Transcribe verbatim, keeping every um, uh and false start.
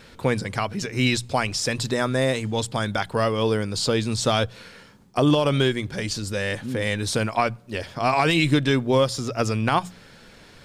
Queensland Cup. He's, he is playing centre down there. He was playing back row earlier in the season. So a lot of moving pieces there for Anderson. I yeah, I, I think he could do worse as, as enough.